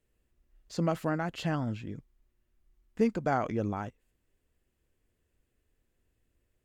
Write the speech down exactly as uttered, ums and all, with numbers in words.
So my friend, I challenge you, think about your life.